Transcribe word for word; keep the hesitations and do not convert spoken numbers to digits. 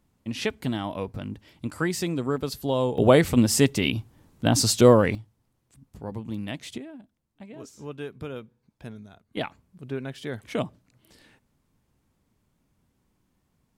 and Ship Canal opened, increasing the river's flow away from the city. That's a story. Probably next year, I guess. We'll, we'll do put a pin in that. Yeah. We'll do it next year. Sure.